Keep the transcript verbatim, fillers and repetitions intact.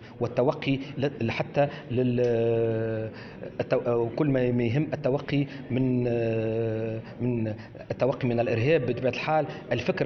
والتوقي حتى كل ما يهم التوقي من من التوقي من الإرهاب بطبيعة الحال. الفكرة